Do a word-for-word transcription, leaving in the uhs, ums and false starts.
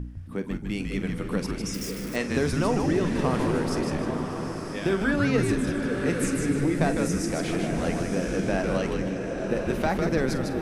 equipment being given for Christmas. And there's no real controversy there. Yeah. There really isn't. It's, we've had this discussion, like, that, that like, the, the fact that there's